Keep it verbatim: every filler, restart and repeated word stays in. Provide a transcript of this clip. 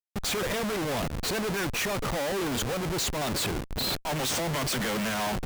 Sir everyone, Senator Chuck Hall is one of the sponsors. Almost four months ago now,